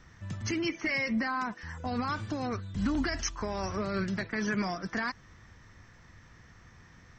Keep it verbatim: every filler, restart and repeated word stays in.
Čini se da ovako dugačko, da kažemo, traje